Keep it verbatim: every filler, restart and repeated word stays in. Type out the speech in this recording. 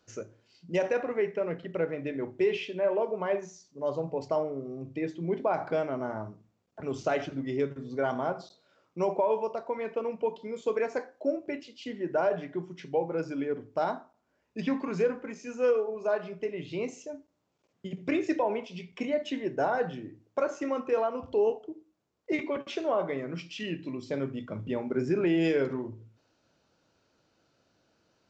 E até aproveitando aqui para vender meu peixe, né? Logo mais nós vamos postar um, um texto muito bacana na, no site do Guerreiro dos Gramados, no qual eu vou estar comentando um pouquinho sobre essa competitividade que o futebol brasileiro tá e que o Cruzeiro precisa usar de inteligência e principalmente de criatividade para se manter lá no topo e continuar ganhando os títulos, sendo bicampeão brasileiro.